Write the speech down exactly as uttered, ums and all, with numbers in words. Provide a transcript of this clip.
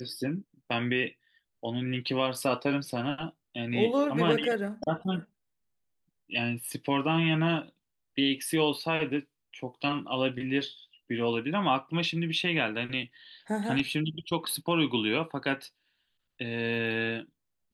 Bilirsin. Ben bir onun linki varsa atarım sana. Yani Olur, ama bir hani bakarım. zaten yani spordan yana bir eksiği olsaydı çoktan alabilir biri olabilir ama aklıma şimdi bir şey geldi. Hani Hı hı. Hanif şimdi birçok spor uyguluyor fakat eee,